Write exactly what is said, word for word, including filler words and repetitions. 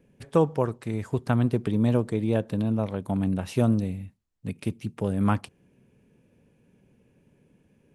Esto porque justamente primero quería tener la recomendación de, de qué tipo de máquina.